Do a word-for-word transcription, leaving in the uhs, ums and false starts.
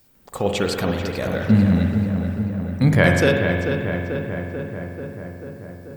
cultures coming together. Mm-hmm. Okay. That's it. That's it. That's it. That's it. That's it.